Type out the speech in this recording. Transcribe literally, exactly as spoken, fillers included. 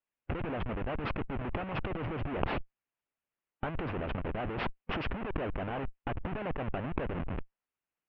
Pruebe las novedades que publicamos todos los días. Antes de las novedades, suscríbete al canal, activa la campanita del vídeo.